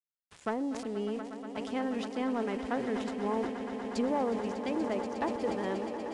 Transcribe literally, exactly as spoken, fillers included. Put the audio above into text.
friend to me. I can't understand why my partner just won't do all of these things I expect of them.